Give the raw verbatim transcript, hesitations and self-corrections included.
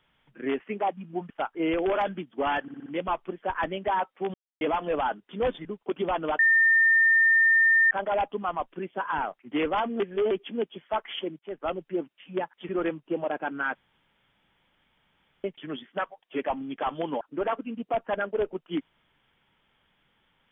resingadibumisa e, orambidzwa nemapurisa anenge atumwa nevamwe vanhu. Tinozvidu kuti vanhu vakanga vatuma mapurisa ava ndevamwe vechimwe chifaction cheZANU-P F chiya chiro remutemo rakanaka. Zvinhu zvisina kujeka munyika muno. Ndoda kuti ndipatsanangure kuti